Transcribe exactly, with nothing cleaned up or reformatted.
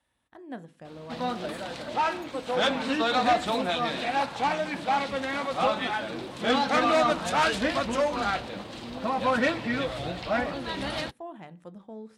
Another fellow I know. Forehand for the whole